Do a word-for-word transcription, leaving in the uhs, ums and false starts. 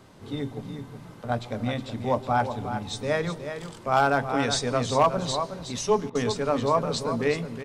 aqui com praticamente boa parte do Ministério, para conhecer as obras e, sobre conhecer as obras, também